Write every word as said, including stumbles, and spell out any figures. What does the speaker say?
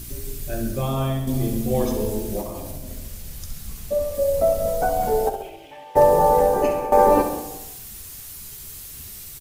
and thine immortal one.